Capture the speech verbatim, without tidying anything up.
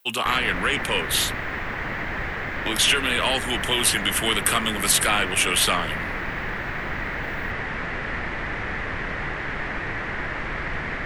to iron, ray posts. Will exterminate all who oppose him before the coming of the sky will show sign.